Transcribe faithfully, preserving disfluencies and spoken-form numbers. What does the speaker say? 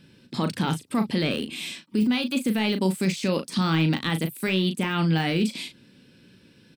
podcast properly. We've made this available for a short time as a free download.